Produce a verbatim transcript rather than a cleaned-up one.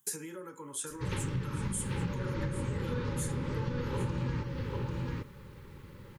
se dieron a conocer los resultados.